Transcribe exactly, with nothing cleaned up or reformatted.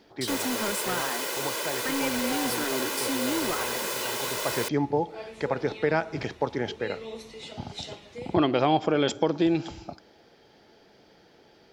Chilton Post Live, bringing the newsroom to you live. Espacio-tiempo, ¿qué partido espera y qué Sporting espera? Bueno, empezamos por el Sporting.